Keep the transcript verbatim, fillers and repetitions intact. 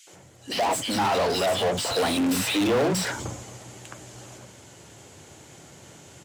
That's not a level playing field.